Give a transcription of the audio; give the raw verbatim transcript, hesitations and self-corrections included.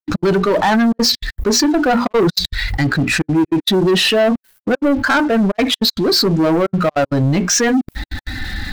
political analyst, Pacifica host, and contributor to this show, RoboCop and righteous whistleblower Garland Nixon.